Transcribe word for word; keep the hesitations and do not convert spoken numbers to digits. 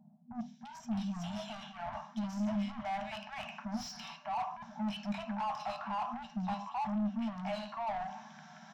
C C here, just a very quick stop to pick up a cup of coffee and go.